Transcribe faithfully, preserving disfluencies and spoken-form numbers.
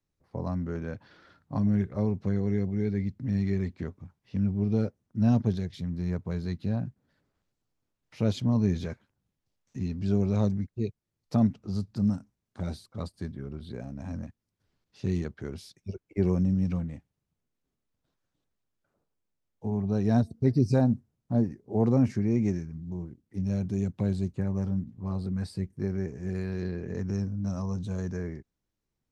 falan böyle. Amerika, Avrupa'ya oraya buraya da gitmeye gerek yok. Şimdi burada ne yapacak şimdi yapay zeka? Saçmalayacak. İyi, biz orada halbuki tam zıttını kast, kastediyoruz yani. Hani şey yapıyoruz. ir- İroni mironi. Orada yani peki sen hay, oradan şuraya gelelim. Bu ileride yapay zekaların bazı meslekleri e, ellerinden alacağıyla